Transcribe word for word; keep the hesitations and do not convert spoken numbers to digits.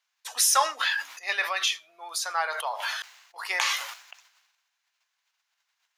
discussão relevante no cenário atual. Porque